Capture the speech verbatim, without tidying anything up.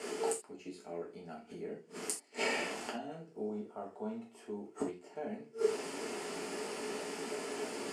which is our inner ear, and we are going to return